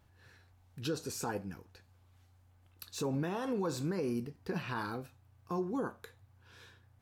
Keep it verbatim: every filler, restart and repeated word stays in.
Just a side note. So man was made to have a work.